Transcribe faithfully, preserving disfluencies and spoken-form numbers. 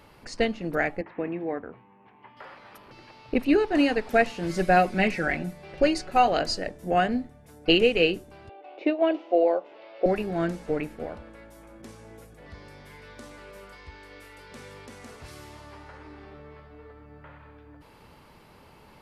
extension brackets when you order. If you have any other questions about measuring, please call us at one eight eight eight, two one four, four one four four.